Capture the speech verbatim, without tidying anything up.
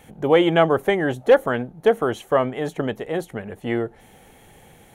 The way you number fingers different differs from instrument to instrument. If you're